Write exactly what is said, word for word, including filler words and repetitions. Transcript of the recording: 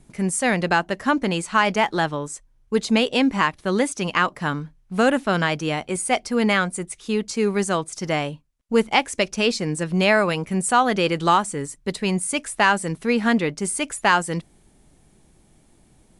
concerned about the company's high debt levels, which may impact the listing outcome. Vodafone Idea is set to announce its Q two results today, with expectations of narrowing consolidated losses between six thousand three hundred to six thousand